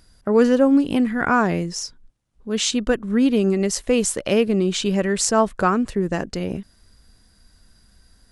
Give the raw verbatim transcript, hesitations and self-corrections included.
Or was it only in her eyes? Was she but reading in his face the agony she had herself gone through that day?